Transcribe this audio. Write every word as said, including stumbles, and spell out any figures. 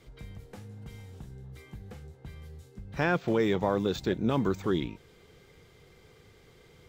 Halfway of our list at number three.